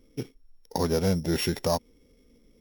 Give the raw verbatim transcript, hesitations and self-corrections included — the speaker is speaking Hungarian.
hogy a rendőrség tám